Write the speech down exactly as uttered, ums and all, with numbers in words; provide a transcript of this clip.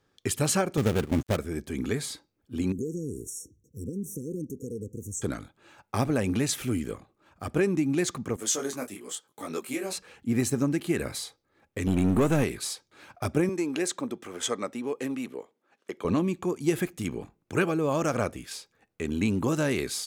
¿Estás harto de avergonzarte de tu inglés? Lingoda es. Avanza ahora en tu carrera profesional. Habla inglés fluido. Aprende inglés con profesores nativos, cuando quieras y desde donde quieras. En Lingoda es. Aprende inglés con tu profesor nativo en vivo, económico y efectivo. Pruébalo ahora gratis. En Lingoda es.